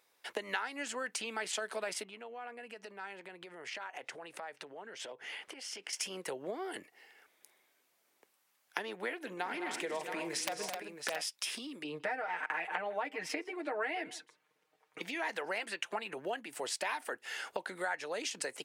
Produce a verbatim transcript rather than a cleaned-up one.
The Niners were a team I circled. I said, you know what? I'm going to get the Niners. I'm going to give them a shot at twenty-five to one or so. They're sixteen to one. I mean, where did the Niners get off being the seventh best team, being better? I, I don't like it. Same thing with the Rams. If you had the Rams at twenty to one before Stafford, well, congratulations. I think